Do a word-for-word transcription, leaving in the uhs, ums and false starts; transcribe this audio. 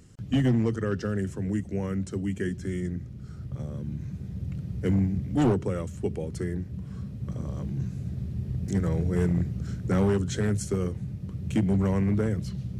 You can look at our journey from week one to week eighteen, um, and we were a playoff football team. Um, you know, and now we have a chance to keep moving on and dance.